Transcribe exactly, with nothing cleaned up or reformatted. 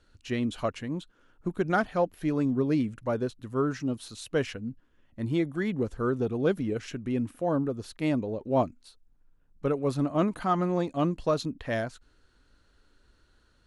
James Hutchings, who could not help feeling relieved by this diversion of suspicion, and he agreed with her that Olivia should be informed of the scandal at once. But it was an uncommonly unpleasant task